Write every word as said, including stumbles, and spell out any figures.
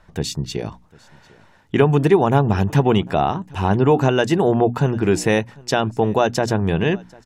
어떠신지요? 이런 분들이 워낙 많다 보니까 반으로 갈라진 오목한 그릇에 짬뽕과 짜장면을